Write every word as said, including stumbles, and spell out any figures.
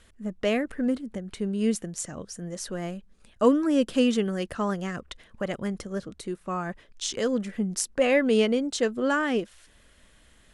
The bear permitted them to amuse themselves in this way, only occasionally calling out, when it went a little too far, "Children, spare me an inch of life!"